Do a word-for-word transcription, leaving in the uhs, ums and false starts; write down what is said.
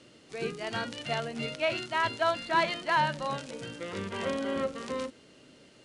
Great, and I'm telling you, Kate, now don't try your jive on me.